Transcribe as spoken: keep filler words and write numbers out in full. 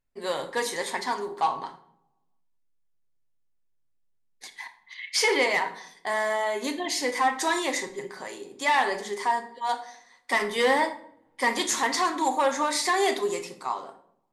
这个歌曲的传唱度高嘛。是这样，呃，一个是他专业水平可以，第二个就是他的歌感觉感觉传唱度或者说商业度也挺高的。